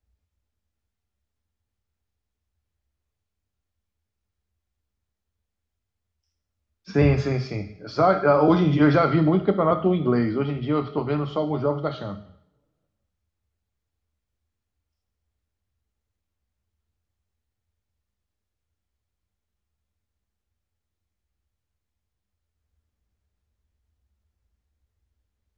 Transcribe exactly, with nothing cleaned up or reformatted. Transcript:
Sim, sim, sim. Só- hoje em dia eu já vi muito campeonato inglês. Hoje em dia eu estou vendo só alguns jogos da Champions.